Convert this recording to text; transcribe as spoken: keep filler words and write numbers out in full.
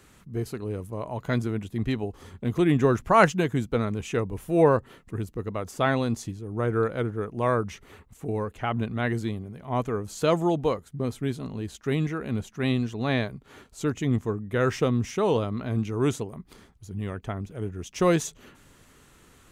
basically of uh, all kinds of interesting people, including George Projnik, who's been on the show before for his book about silence. He's a writer, editor-at-large for Cabinet Magazine and the author of several books, most recently Stranger in a Strange Land, Searching for Gershom Scholem and Jerusalem. It was a New York Times Editor's Choice.